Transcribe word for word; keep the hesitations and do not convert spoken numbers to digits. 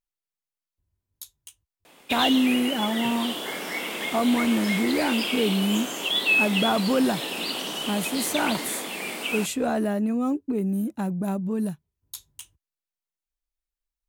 Ta ni àwọn ọmọ Nàìjíríà ń pè ní Agbábọ́là? Asisat Oshoala ni wọ́n ń pè ní Agbábọ́là.